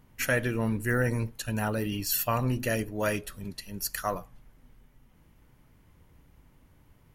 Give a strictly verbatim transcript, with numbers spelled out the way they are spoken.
Concentrated on varying tonalities finally gave way to intense color.